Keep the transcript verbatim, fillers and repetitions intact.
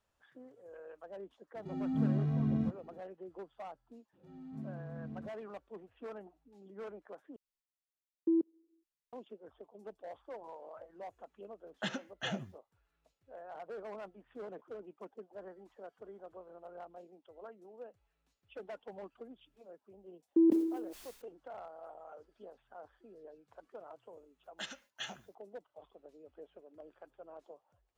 Sì, eh, magari cercando qualche record, magari dei gol fatti, eh, magari una posizione migliore in classifica. Luce del secondo posto è lotta pieno del secondo posto. Eh, aveva un'ambizione, quella di poter andare a vincere a Torino dove non aveva mai vinto con la Juve, ci è andato molto vicino e quindi adesso tenta di piazzarsi il campionato, diciamo, al secondo posto, perché io penso che ormai il campionato